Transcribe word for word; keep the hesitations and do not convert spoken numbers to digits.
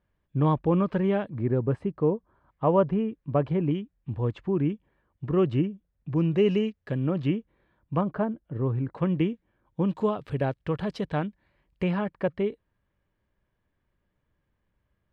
ᱱᱚᱣᱟ ᱯᱚᱱᱚᱛ ᱨᱮᱭᱟᱜ ᱜᱤᱨᱟᱹᱵᱟᱹᱥᱤ ᱠᱚ ᱟᱣᱭᱟᱫᱷᱤ, ᱵᱟᱜᱷᱮᱞᱤ, ᱵᱷᱳᱡᱯᱩᱨᱤ, ᱵᱨᱚᱡᱤ, ᱵᱩᱱᱫᱮᱞᱤ, ᱠᱚᱱᱱᱚᱣᱡᱤ ᱵᱟᱝᱠᱷᱟᱱ ᱨᱳᱦᱤᱞᱠᱷᱚᱱᱰᱤ ᱩᱱᱠᱩᱣᱟᱜ ᱯᱷᱮᱰᱟᱛ ᱴᱚᱴᱷᱟ ᱪᱮᱛᱟᱱ ᱴᱮᱦᱟᱴ ᱠᱟᱛᱮ